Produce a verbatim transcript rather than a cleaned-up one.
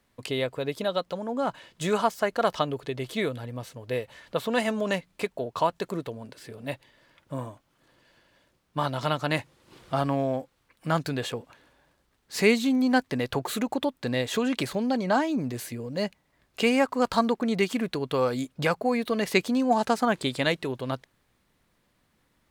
契約ができなかったものがじゅうはっさいから単独でできるようになりますので、だその辺もね結構変わってくると思うんですよね。うん、まあなかなかねあのなんて言うんでしょう、成人になってね得することってね正直そんなにないんですよね。契約が単独にできるってことは逆を言うとね責任を果たさなきゃいけないってことになって